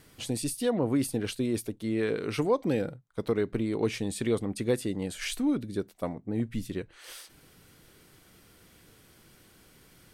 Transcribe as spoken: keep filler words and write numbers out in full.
системы, выяснили, что есть такие животные, которые при очень серьезном тяготении существуют где-то там на Юпитере.